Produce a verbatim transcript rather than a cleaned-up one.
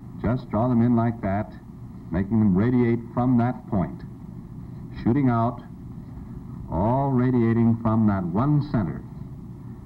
Just draw them in like that, making them radiate from that point, shooting out, all radiating from that one center.